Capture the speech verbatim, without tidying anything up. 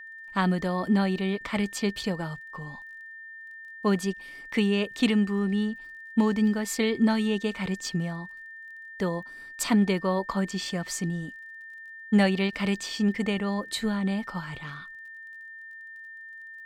아무도 너희를 가르칠 필요가 없고 오직 그의 기름 부음이 모든 것을 너희에게 가르치며 또 참되고 거짓이 없으니 너희를 가르치신 그대로 주 안에 거하라.